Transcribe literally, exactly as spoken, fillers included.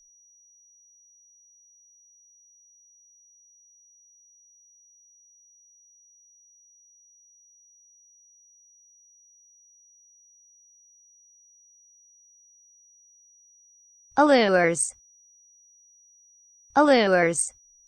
Allures, allures.